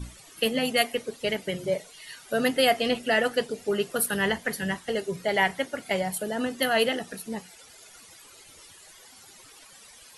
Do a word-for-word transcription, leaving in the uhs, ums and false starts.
¿Qué es la idea que tú quieres vender? Obviamente ya tienes claro que tu público son a las personas que les gusta el arte, porque allá solamente va a ir a las personas